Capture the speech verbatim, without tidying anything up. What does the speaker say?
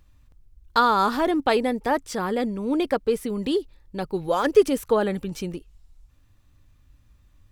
ఆ ఆహారం పైనంతా చాలా నూనె కప్పేసి ఉండి నాకు వాంతి చేసుకోవాలనిపించింది.